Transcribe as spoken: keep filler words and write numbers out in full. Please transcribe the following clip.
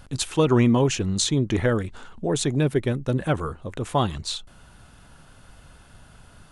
Its fluttering motions seemed to Harry more significant than ever of defiance.